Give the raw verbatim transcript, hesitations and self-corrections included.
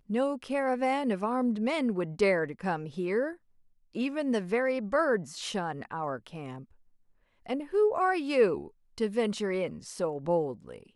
No caravan of armed men would dare to come here. Even the very birds shun our camp. And who are you to venture in so boldly?"